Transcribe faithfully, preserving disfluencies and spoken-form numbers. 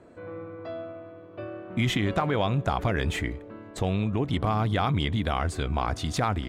于是大卫王打发人去，从罗底巴亚米利的儿子马吉家里